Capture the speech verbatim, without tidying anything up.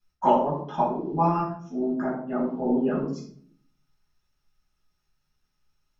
港島灣附近有無有